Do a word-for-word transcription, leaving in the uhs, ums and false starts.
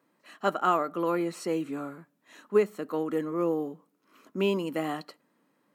of our glorious Savior with the golden rule, meaning that